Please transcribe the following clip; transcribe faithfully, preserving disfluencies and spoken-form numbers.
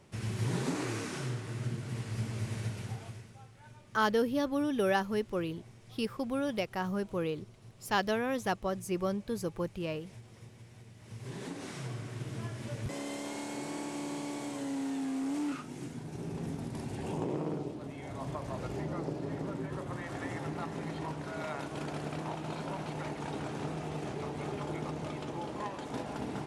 আদহীয়াবোৰো লৰা হৈ পৰিল, শিশুবোৰো ডেকা হৈ পৰিল, চাদৰৰ জাপত জীৱনটো জপতীয়াই